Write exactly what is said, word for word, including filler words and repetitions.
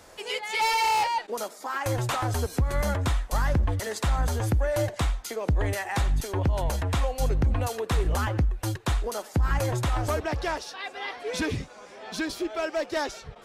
When a fire starts to burn, right, and it starts to spread, you're gonna bring that attitude home. You don't want to do nothing with their life. When a fire starts to... Paul Blackash, je, je suis Paul Blackash.